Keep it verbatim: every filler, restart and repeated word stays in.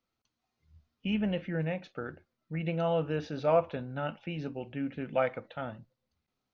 Even if you're an expert, reading all of this is often not feasible due to lack of time.